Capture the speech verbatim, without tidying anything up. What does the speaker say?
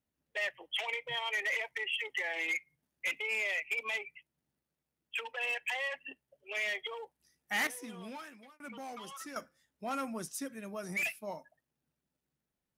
that's from twenty down in the F S U game, and then he makes two bad passes when you actually one one of the ball was tipped. One of them was tipped and it wasn't his fault.